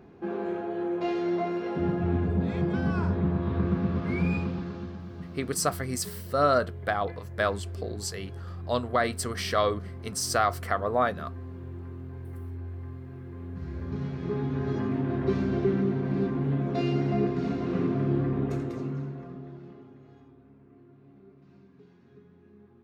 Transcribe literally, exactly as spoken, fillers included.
He would suffer his third bout of Bell's palsy on way to a show in South Carolina.